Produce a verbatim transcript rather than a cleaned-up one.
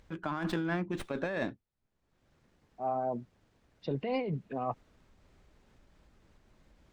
फिर कहाँ चलना है कुछ पता है? आ, चलते हैं।